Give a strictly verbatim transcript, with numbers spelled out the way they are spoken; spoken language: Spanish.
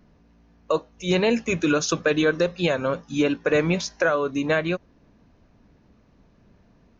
Obtiene el título superior de piano y el premio extraordinario.